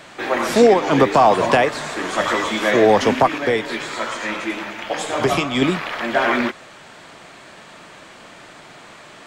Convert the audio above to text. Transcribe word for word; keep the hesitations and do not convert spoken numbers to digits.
voor een bepaalde tijd. Voor zo'n pak beet begin juli.